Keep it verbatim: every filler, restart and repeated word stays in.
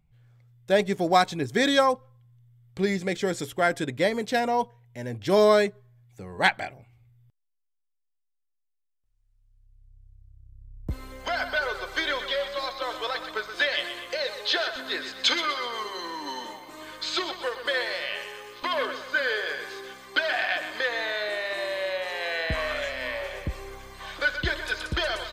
Thank you for watching this video. Please make sure to subscribe to the gaming channel and enjoy the rap battle. Rap battles of video games all-stars would like to present Injustice two. Superman versus Batman. Let's get this battle